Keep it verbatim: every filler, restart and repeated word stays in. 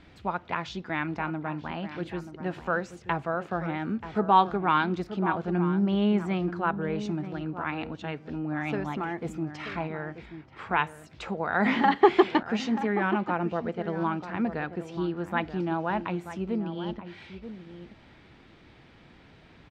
walked Ashley Graham down the runway, which was the first ever for him. Prabal Gurung just came out with an amazing collaboration with Lane Bryant, which I've been wearing so like smart. this entire press tour. Christian Siriano got on board with it a long time ago because he was like, you know what, I see the need